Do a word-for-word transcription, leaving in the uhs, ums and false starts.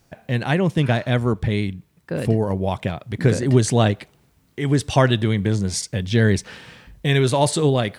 And I don't think I ever paid Good. for a walkout because Good. it was like, it was part of doing business at Jerry's. And it was also like